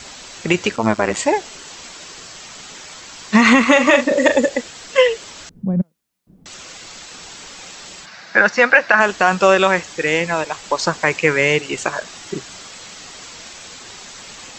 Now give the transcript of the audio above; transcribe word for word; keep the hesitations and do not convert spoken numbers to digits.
Crítico, me parece. Bueno, pero siempre estás al tanto de los estrenos, de las cosas que hay que ver y esas. Sí.